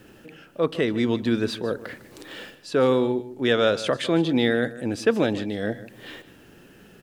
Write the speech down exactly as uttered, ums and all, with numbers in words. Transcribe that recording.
Okay, we will do this work. So we have a structural engineer and a civil engineer.